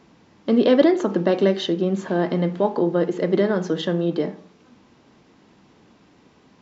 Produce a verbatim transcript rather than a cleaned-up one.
And the evidence of the backlash against her and a walkover is evident on social media.